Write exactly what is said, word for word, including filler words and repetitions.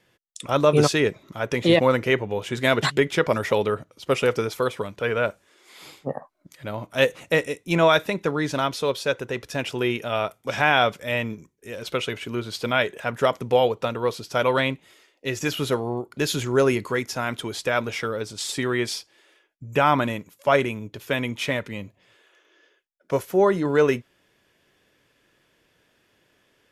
I'd love you to know? see it. I think she's yeah. more than capable. She's going to have a big chip on her shoulder, especially after this first run. I'll tell you that. Yeah. You know, I, I, you know, I think the reason I'm so upset that they potentially uh, have, and especially if she loses tonight, have dropped the ball with Thunder Rosa's title reign, is this was a this was really a great time to establish her as a serious, dominant, fighting, defending champion. Before you really